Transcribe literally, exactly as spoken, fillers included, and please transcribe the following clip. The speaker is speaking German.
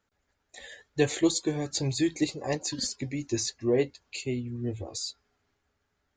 Der Fluss gehört zum südlichen Einzugsgebiet des Great Kei Rivers.